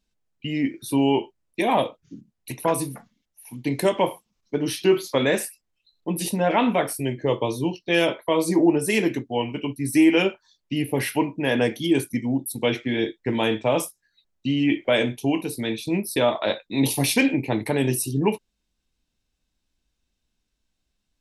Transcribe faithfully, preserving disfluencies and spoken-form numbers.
die so, ja, die quasi den Körper, wenn du stirbst, verlässt und sich einen heranwachsenden Körper sucht, der quasi ohne Seele geboren wird. Und die Seele, die verschwundene Energie ist, die du zum Beispiel gemeint hast, die bei einem Tod des Menschen ja äh, nicht verschwinden kann, kann ja nicht sich in Luft